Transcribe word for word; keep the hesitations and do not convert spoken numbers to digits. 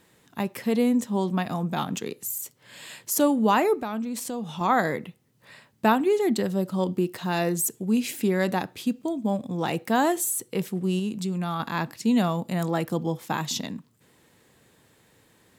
I couldn't hold my own boundaries. So why are boundaries so hard? Boundaries are difficult because we fear that people won't like us if we do not act, you know, in a likable fashion.